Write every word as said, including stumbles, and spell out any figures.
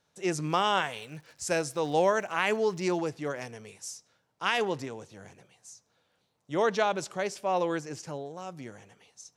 is mine, says the Lord. I will deal with your enemies. I will deal with your enemies. Your job as Christ followers is to love your enemies.